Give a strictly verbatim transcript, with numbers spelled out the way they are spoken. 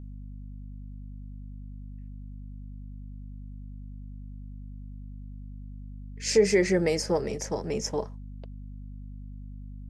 是是是，没错没错没错。